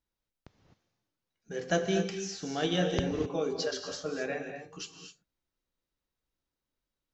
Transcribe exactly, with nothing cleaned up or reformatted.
Bertatik Zumaia eta inguruko itsasko-solairuaren ikuspuntua.